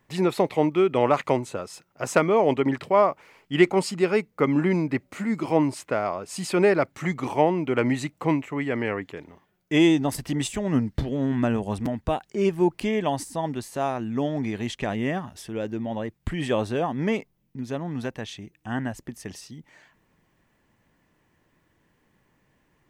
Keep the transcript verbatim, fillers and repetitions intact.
dix-neuf cent trente-deux dans l'Arkansas. À sa mort en deux mille trois, il est considéré comme l'une des plus grandes stars, si ce n'est la plus grande de la musique country américaine. Et dans cette émission, nous ne pourrons malheureusement pas évoquer l'ensemble de sa longue et riche carrière. Cela demanderait plusieurs heures, mais nous allons nous attacher à un aspect de celle-ci.